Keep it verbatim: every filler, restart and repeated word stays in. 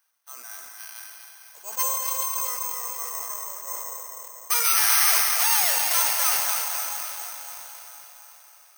I'm not.